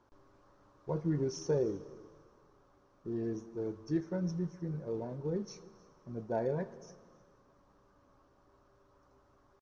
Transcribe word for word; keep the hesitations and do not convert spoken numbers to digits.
What we will say is the difference between a language and a dialect